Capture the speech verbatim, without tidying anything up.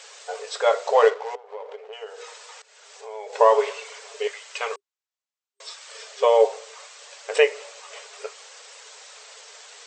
And it's got quite a groove up in here. Oh, probably maybe ten or so I think